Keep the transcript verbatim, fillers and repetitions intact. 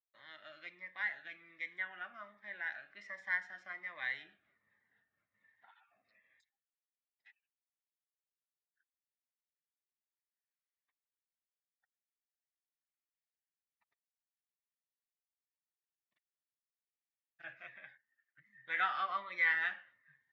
Ờ, ở gần nhau có ai ở gần gần nhau lắm không? Hay là ở cứ xa xa xa xa nhau vậy? Là con ông ông ở nhà hả?